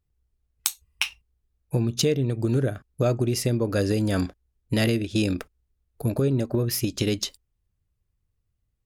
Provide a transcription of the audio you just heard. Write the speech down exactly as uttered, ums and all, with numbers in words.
Omuceeri nigunura waguriisa emboga z'enyama nari ebihimba kwonka oine kuba obisiikire gye.